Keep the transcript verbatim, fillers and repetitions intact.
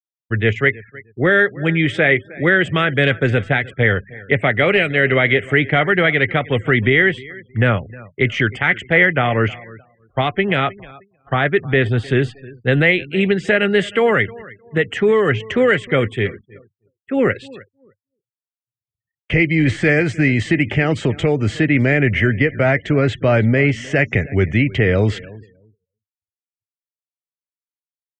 for district. Where, when you say, where's my benefit as a taxpayer? If I go down there, do I get free cover? Do I get a couple of free beers? No. It's your taxpayer dollars propping up private businesses. Then they even said in this story that tourists, tourists go to. Tourists. K V U says the city council told the city manager, get back to us by May second with details